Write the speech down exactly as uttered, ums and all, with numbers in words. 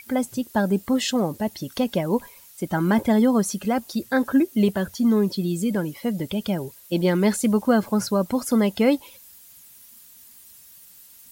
plastique par des pochons en papier cacao. C'est un matériau recyclable qui inclut les parties non utilisées dans les fèves de cacao. Eh bien, merci beaucoup à François pour son accueil.